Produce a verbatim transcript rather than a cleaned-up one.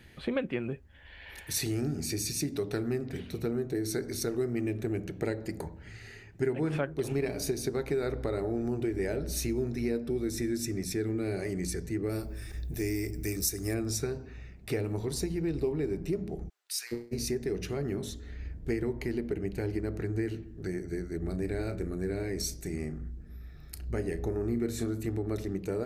¿Sí me entiende? Sí, sí, sí, sí, totalmente, totalmente. Es, es algo eminentemente práctico. Pero bueno, Exacto. pues mira, se, se va a quedar para un mundo ideal si un día tú decides iniciar una iniciativa de, de enseñanza que a lo mejor se lleve el doble de tiempo, seis, siete, ocho años, pero que le permita a alguien aprender de, de, de manera, de manera, este, vaya, con una inversión de tiempo más limitada